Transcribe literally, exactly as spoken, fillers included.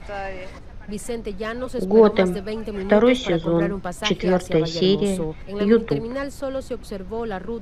Готэм. Второй сезон, четвертая серия. Ютуб.